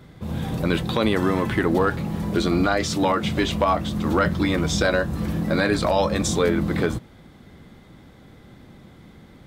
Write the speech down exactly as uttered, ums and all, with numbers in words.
And there's plenty of room up here to work. There's a nice large fish box directly in the center, and that is all insulated because